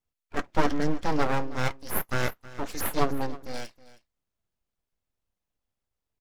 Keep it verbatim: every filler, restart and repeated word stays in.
Actualmente la banda está oficialmente